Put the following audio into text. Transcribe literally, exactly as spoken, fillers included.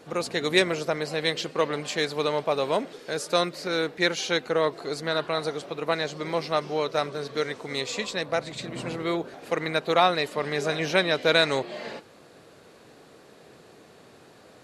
Browskiego. Wiemy, że tam jest największy problem dzisiaj z wodą opadową, stąd pierwszy krok zmiana planu zagospodarowania, żeby można było tam ten zbiornik umieścić. Najbardziej chcielibyśmy, żeby był w formie naturalnej, w formie zaniżenia terenu